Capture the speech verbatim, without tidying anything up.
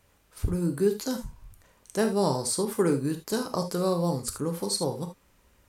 Flugute. Det var så flugute at det var vanskelig å få sove.